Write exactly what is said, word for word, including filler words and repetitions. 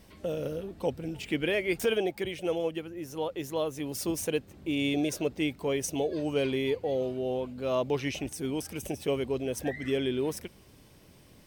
Koprivnički breg. Crveni križ nam ovdje izlazi u susret i mi smo ti koji smo uveli ovoga božićnicu i uskrsnicu. Ove godine smo podijelili uskrsnicu.